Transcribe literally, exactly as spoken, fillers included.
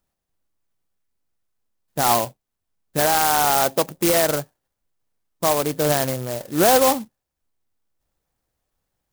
Chao. Será top tier favorito de anime. Luego